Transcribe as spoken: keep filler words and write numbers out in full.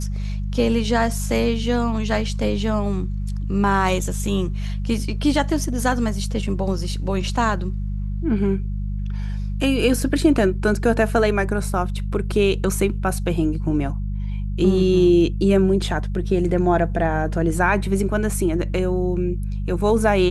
que eles já sejam, já estejam mais, assim, que, que já tenham sido usados, mas estejam em bons, bom estado? Uhum. Eu, eu super te entendo, tanto que eu até falei Microsoft, porque eu sempre passo perrengue com o meu. E, uhum. e é muito chato, porque ele demora pra atualizar. De vez em quando, assim, eu, eu vou usar ele